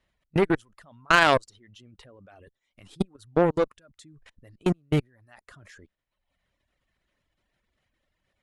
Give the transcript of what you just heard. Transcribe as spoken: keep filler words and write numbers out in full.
Niggers would come miles to hear Jim tell about it, and he was more looked up to than any nigger in that country.